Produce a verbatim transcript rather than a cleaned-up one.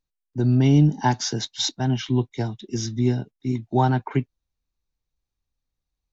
The main access to Spanish Lookout is via the Iguana Creek.